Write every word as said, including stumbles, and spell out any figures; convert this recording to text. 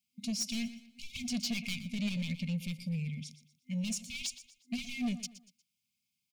To start, begin to check out video marketing for creators. In this course, we learn the